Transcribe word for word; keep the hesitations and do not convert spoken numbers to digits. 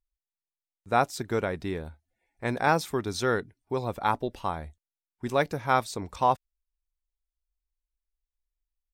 That's a good idea. And as for dessert, we'll have apple pie. We'd like to have some coffee.